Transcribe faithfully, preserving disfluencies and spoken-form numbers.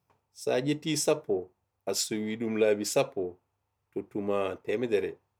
sa ƴetti sappo a suwi ɗum laabi sappo tottuma temedere.